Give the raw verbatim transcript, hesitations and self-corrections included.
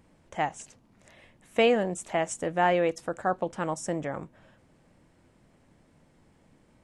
test. Phelan's test evaluates for carpal tunnel syndrome.